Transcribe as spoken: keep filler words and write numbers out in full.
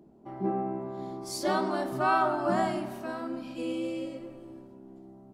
somewhere far away from here.